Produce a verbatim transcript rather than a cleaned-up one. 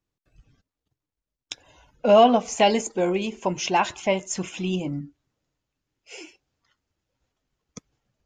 Earl of Salisbury vom Schlachtfeld zu fliehen.